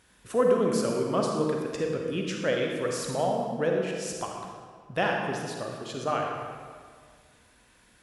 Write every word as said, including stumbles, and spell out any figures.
Before doing so, we must look at the tip of each ray for a small reddish spot. That is the starfish's eye.